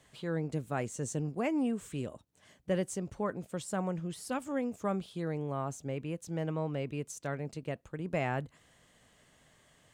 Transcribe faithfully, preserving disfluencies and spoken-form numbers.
hearing devices. And when you feel that it's important for someone who's suffering from hearing loss, maybe it's minimal, maybe it's starting to get pretty bad,